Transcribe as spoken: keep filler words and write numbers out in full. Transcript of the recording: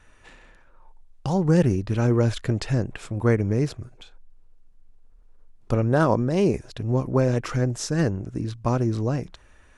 Already did I rest content from great amazement, but am now amazed in what way I transcend these bodies' light,